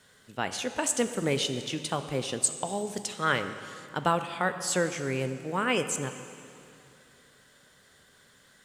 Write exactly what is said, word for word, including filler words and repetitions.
Advice. Your best information that you tell patients all the time about heart surgery and why it's not